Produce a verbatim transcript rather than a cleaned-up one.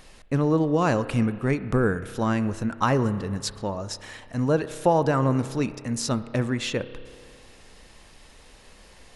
In a little while came a great bird flying with an island in its claws, and let it fall down on the fleet and sunk every ship.